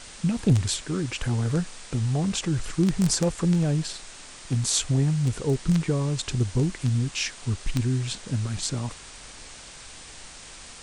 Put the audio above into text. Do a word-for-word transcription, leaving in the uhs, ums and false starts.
Nothing discouraged, however, the monster threw himself from the ice and swam with open jaws to the boat in which were Peters and myself.